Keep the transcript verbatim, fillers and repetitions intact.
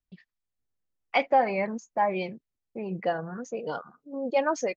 Está bien, está bien. Sigamos, sigamos. Ya no sé.